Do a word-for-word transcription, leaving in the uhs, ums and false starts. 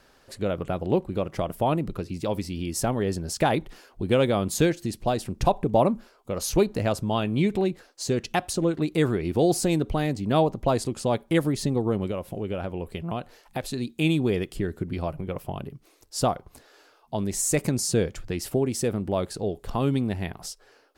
We've got to have another look. We've got to try to find him because he's obviously here somewhere. He hasn't escaped. We've got to go and search this place from top to bottom. We've got to sweep the house minutely, search absolutely everywhere. You've all seen the plans. You know what the place looks like. Every single room we've got to, we've got to have a look in, right? Absolutely anywhere that Kira could be hiding, we've got to find him. So, on this second search with these forty-seven blokes all combing the house,